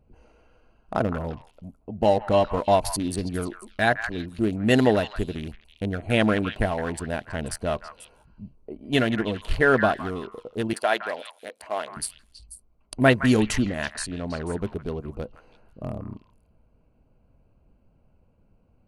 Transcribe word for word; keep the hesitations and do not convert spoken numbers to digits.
I don't know, bulk up or off season, you're actually doing minimal activity and you're hammering the calories and that kind of stuff. You know, you don't really care about your, at least I don't at times, my V O two max, you know, my aerobic ability, but um,